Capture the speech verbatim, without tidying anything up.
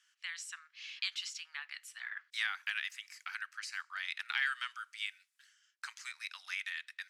there's some interesting nuggets there. Yeah, and I think one hundred percent right. And I remember being completely elated and